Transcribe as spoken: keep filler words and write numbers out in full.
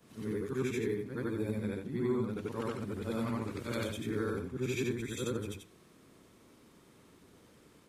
We appreciate everything that you and the department have done over the past year, and appreciate your service.